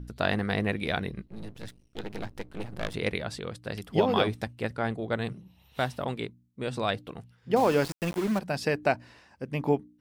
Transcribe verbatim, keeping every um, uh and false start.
tai enemmän energiaa, niin se pitäisi jotenkin lähteä kyllä ihan täysin eri asioista. Ja sitten huomaa joo, yhtäkkiä, että kahden kuukauden päästä onkin myös laihtunut. Joo, joo, ja sitten niin kuin ymmärtää se, että, että niin kuin